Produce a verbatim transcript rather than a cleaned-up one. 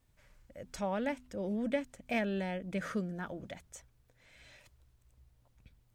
talet och ordet eller det sjungna ordet.